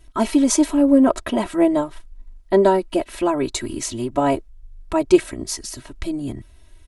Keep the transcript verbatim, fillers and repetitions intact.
I feel as if I were not clever enough, and I get flurried too easily by, by differences of opinion.